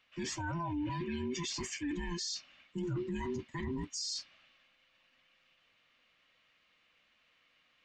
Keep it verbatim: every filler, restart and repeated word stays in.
If I only in just a few days, you'll be on the pyramids.